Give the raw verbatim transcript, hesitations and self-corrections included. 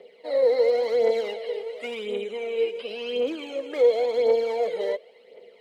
तीरेगी में